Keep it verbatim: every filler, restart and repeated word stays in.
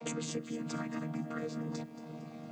Recipients are going to be present.